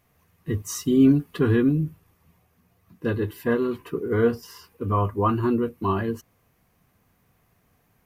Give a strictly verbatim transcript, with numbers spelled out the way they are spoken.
It seemed to him that it fell to earth about one hundred miles